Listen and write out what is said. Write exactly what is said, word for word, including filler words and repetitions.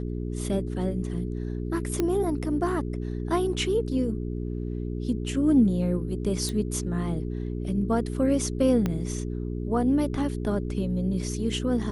said Valentine. Maximilian, come back! I entreat you! He drew near with a sweet smile, and but for his paleness, one might have thought him in his usual